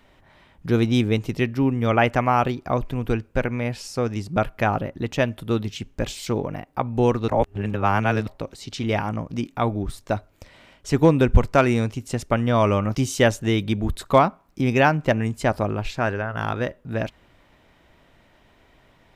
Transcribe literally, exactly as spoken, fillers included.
Giovedì ventitré giugno l'Aita Mari ha ottenuto il permesso di sbarcare le centododici persone a bordo del navalotto siciliano di Augusta. Secondo il portale di notizie spagnolo Noticias de Guipúzcoa, i migranti hanno iniziato a lasciare la nave verso